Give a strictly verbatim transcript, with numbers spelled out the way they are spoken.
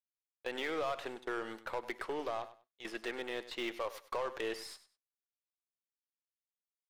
The new Latin term corbicula is a diminutive of corbis,